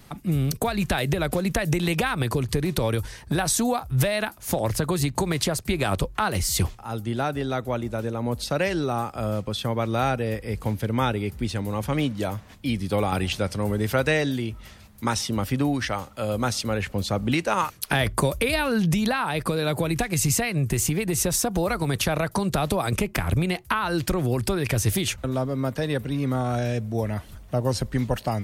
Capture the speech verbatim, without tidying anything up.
mh, qualità e della qualità e del legame col territorio la sua vera forza, così come ci ha spiegato Alessio. Al di là della qualità della mozzarella eh, possiamo parlare e confermare che qui siamo una famiglia, i titolari ci trattano come dei fratelli, massima fiducia, eh, massima responsabilità. Ecco, e al di là ecco, della qualità che si sente, si vede e si assapora, come ci ha raccontato anche Carmine, altro volto del caseificio. La materia prima è buona, la cosa più importante.